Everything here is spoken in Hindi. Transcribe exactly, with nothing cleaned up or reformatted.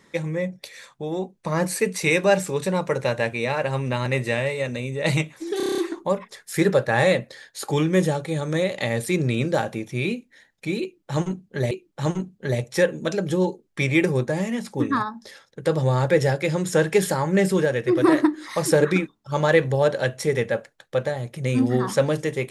कि हमें वो पांच से छह बार सोचना पड़ता था कि यार हम नहाने जाए या नहीं जाए। और फिर पता है, स्कूल में जाके हमें ऐसी नींद आती थी कि हम ले, हम लेक्चर मतलब जो पीरियड होता है ना स्कूल में, हाँ। तो तब वहां पे जाके हम सर के सामने सो जाते थे, पता है। और सर भी हमारे बहुत अच्छे थे तब, पता है कि नहीं, वो हाँ। समझते थे